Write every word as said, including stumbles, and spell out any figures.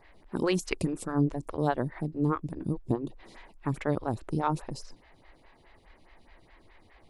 At least it confirmed that the letter had not been opened after it left the office.